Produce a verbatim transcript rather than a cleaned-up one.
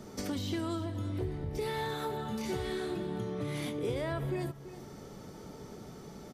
For sure, downtown, everything.